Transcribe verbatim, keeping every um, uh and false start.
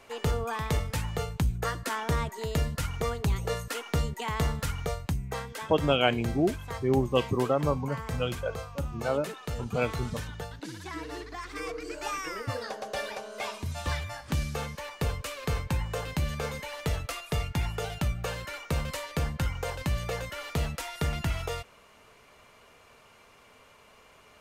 istri dua, apalagi punya istri tiga. No pot negar ningú l'ús del programa amb una finalitat determinada com per exemple.